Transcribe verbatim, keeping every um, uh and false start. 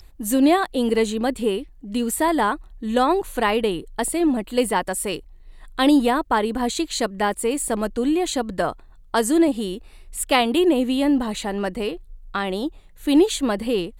जुन्या इंग्रजीमध्ये दिवसाला 'लाँग फ्रायडे' असे म्हटले जात असे आणि या पारिभाषिक शब्दाचे समतुल्य शब्द अजूनही स्कॅन्डिनेव्हियन भाषांमध्ये आणि फिनिशमध्ये